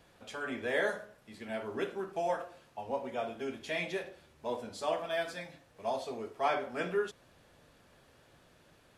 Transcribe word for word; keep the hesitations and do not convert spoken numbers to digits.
Attorney there, he's going to have a written report on what we got to do to change it, both in seller financing, but also with private lenders.